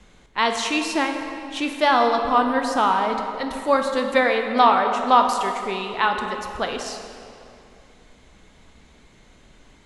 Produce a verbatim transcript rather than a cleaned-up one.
As she sank, she fell upon her side and forced a very large lobster tree out of its place.